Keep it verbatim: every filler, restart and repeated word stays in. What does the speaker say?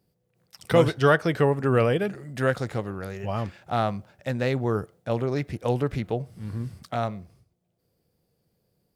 COVID, most, directly COVID related? Directly COVID related. Wow. Um, and they were elderly, older people. Mm-hmm. Um,